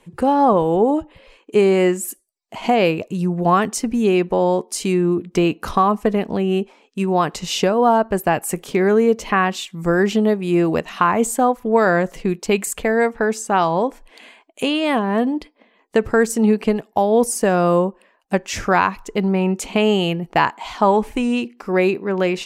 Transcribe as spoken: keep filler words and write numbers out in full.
go is, hey, you want to be able to date confidently. You want to show up as that securely attached version of you with high self-worth who takes care of herself, and the person who can also attract and maintain that healthy, great relationship